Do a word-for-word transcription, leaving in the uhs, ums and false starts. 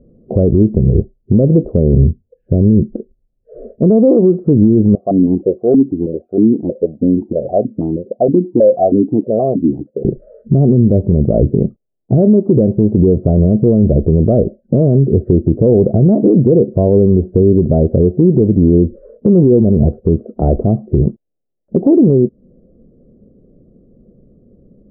quite recently, never the twain shall meet. And although I worked for years in the financial services industry at big banks and at hedge funds, I did so as a technology expert, not an investment advisor. I have no credentials to give financial or investing advice, and, if truth be told, I'm not very good at following the sage advice I received over the years from the real money experts I talked to. Accordingly,